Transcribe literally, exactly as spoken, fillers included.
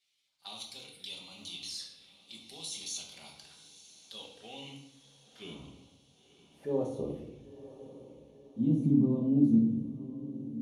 автор германдильс, и после Сократа, то он к философии. Если была музыка,